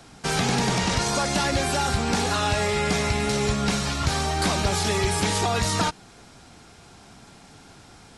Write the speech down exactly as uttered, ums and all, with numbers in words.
Pack deine Sachen ein, komm nach Schleswig-Holstein.